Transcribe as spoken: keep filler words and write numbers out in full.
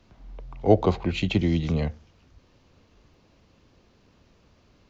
окко включи телевидение